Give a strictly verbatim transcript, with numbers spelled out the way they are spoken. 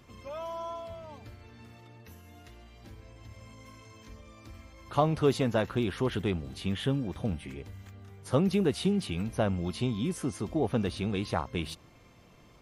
康特现在可以说是对母亲深恶痛绝，曾经的亲情在母亲一次次过分的行为下被